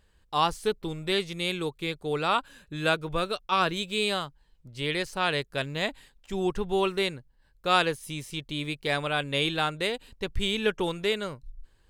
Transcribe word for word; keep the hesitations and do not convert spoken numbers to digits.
अस तुं'दे जनेहे लोकें कोला लगभग हारी गे आं जेह्ड़े साढ़े कन्नै झूठ बोलदे न, घर C C T V camera नेईं लांदे ते फ्ही लटोंदे न।